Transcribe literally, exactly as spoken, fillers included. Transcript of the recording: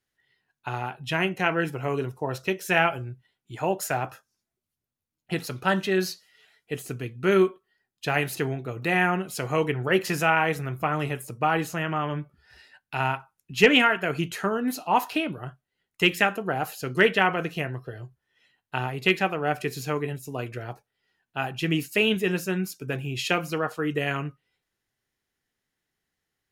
Uh, Giant covers, but Hogan, of course, kicks out and he hulks up, hits some punches, hits the big boot. Giant still won't go down, so Hogan rakes his eyes and then finally hits the body slam on him. Uh, Jimmy Hart, though, he turns off camera, takes out the ref, so great job by the camera crew. Uh, he takes out the ref just as Hogan hits the leg drop. Uh, Jimmy feigns innocence, but then he shoves the referee down.